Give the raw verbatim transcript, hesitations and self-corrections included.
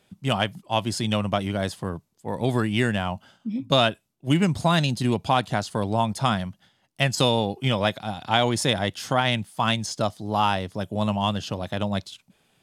you know, I've obviously known about you guys for, for over a year now, mm-hmm. but we've been planning to do a podcast for a long time. And so, you know, like I, I always say, I try and find stuff live, like when I'm on the show. Like I don't like to